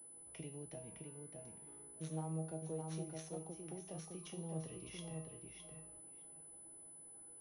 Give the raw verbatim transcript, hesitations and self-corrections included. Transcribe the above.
Krivutavi, krivutavi. Znamo kako je cilj svakog puta stići na odredište.